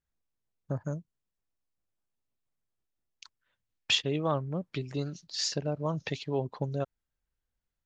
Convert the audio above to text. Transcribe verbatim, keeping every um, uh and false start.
Hı hı. Bir şey var mı? Bildiğin siteler var mı peki o konuda?